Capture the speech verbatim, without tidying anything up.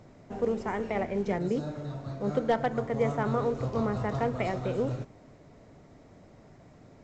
perusahaan P L N Jambi untuk dapat bekerja sama untuk memasarkan P L T U